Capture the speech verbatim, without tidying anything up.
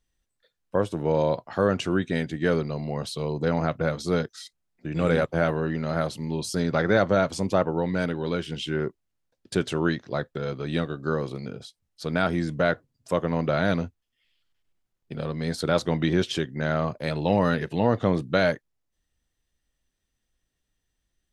First of all, her and Tariq ain't together no more, so they don't have to have sex. You know, they have to have her, you know, have some little scenes. Like they have to have some type of romantic relationship to Tariq, like the the younger girls in this. So now he's back fucking on Diana. You know what I mean? So that's gonna be his chick now. And Lauren, if Lauren comes back,